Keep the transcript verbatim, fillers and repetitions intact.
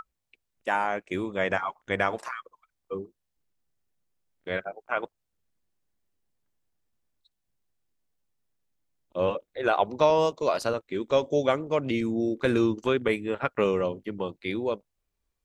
Cha kiểu ngày nào ngày nào cũng thao. Ừ, ngày nào cũng thao. Ờ, ấy là ông có có gọi sao ta, kiểu có cố gắng có điều cái lương với bên hát rờ rồi, nhưng mà kiểu